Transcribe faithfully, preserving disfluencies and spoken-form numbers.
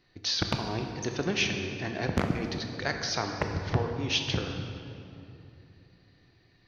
Supply a definition and abbreviated example for each term.